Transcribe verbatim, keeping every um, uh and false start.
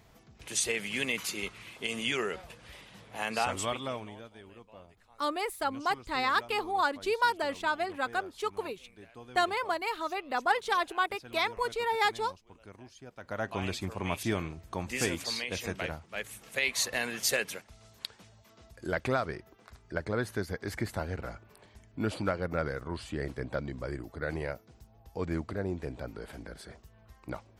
To save unity in Europe. And salvar la unidad de Europa. અમે સંમત થયા કે હું અરજીમાં દર્શાવેલ રકમ ચૂકવીશ. તમે મને હવે ડબલ ચાર્જ માટે કેમ પૂછી રહ્યા છો? Porque Rusia atacará con desinformación, con fakes, etcétera. By fakes and etcétera. La clave, la clave es, es que esta guerra no es una guerra de Rusia intentando invadir Ucrania o de Ucrania intentando defenderse. No.